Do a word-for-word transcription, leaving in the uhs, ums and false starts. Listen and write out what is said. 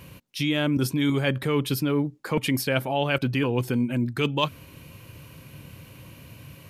G M, this new head coach, this new coaching staff all have to deal with, and, and good luck.